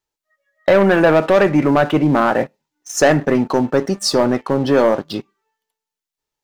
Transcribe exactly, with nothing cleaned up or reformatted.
È un allevatore di lumache di mare, sempre in competizione con Georgie.